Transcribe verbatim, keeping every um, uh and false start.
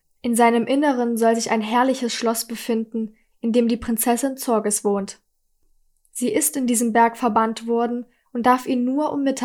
In seinem Inneren soll sich ein herrliches Schloss befinden, in dem die Prinzessin Zorges wohnt. Sie ist in diesen Berg verbannt worden und darf ihn nur um Mitternacht